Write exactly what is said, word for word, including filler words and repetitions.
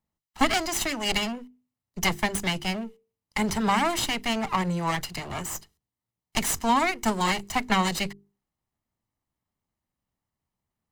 Put industry leading, difference making, and tomorrow shaping on your to-do list. Explore Deloitte Technology